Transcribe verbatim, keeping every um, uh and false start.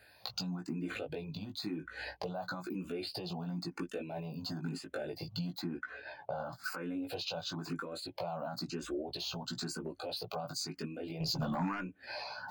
within die Gauteng due to the lack of investors willing to put their money into the municipality, due to uh, failing infrastructure with regards to power outages, water shortages that will cost the private sector millions in the long run.